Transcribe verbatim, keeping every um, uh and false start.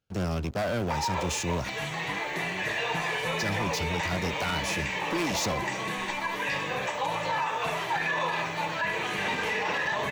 对啊，礼拜二晚上就说了，将会成为他的大选对手。